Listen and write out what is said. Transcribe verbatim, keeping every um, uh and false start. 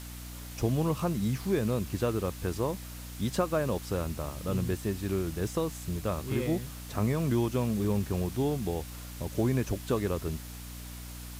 조문을 한 이후에는 기자들 앞에서 이 차 가해는 없어야 한다라는 음. 메시지를 냈었습니다. 그리고 예. 장영 류호정 의원 경우도 뭐 고인의 족적이라든지